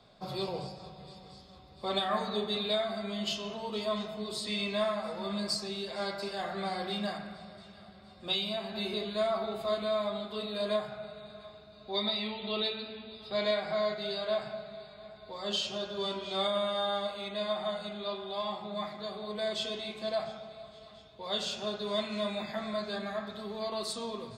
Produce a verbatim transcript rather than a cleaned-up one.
ونعوذ بالله من شرور أنفسنا ومن سيئات أعمالنا من يهده الله فلا مضل له ومن يضلل فلا هادي له وأشهد أن لا إله إلا الله وحده لا شريك له وأشهد أن محمدًا عبده ورسوله